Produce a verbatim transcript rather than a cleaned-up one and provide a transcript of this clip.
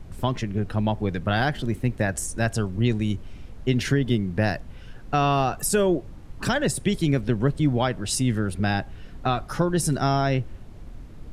function could come up with it, but I actually think that's that's a really intriguing bet. Uh, so kind of speaking of the rookie wide receivers, Matt, uh, Curtis and I